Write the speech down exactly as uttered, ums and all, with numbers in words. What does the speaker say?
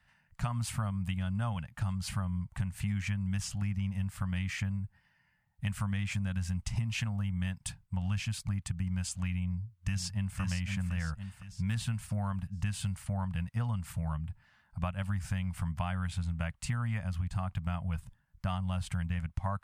comes from the unknown. It comes from confusion, misleading information, information that is intentionally meant maliciously to be misleading, disinformation. They are misinformed, disinformed, and ill-informed about everything from viruses and bacteria, as we talked about with Don Lester and David Park